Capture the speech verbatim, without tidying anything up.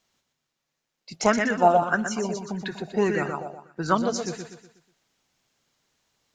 Die Tempel waren Anziehungspunkte für Pilger, besonders für